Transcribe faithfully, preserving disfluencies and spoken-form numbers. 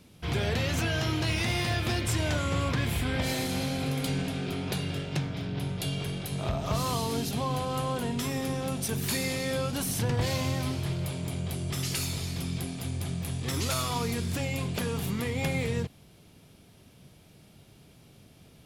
To feel the same, and all you think of me